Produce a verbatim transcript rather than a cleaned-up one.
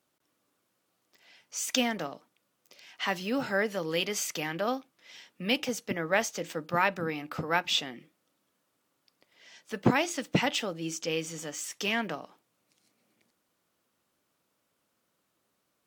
Scandal. Have you heard the latest scandal? Mick has been arrested for bribery and corruption. The price of petrol these days is a scandal.